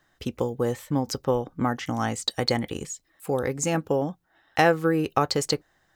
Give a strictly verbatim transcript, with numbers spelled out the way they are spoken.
people with multiple marginalized identities. For example, every autistic